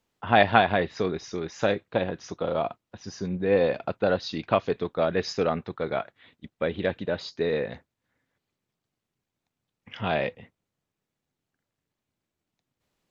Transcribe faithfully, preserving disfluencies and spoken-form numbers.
はいはいはい、そうです、そうです。再開発とかが進んで、新しいカフェとかレストランとかがいっぱい開き出して、はい。